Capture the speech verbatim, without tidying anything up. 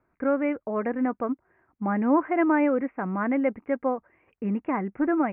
Microwave ഓർഡറിനൊപ്പം മനോഹരമായ ഒരു സമ്മാനം ലഭിച്ചപ്പോൾ എനിക്ക് അത്ഭുതമായി.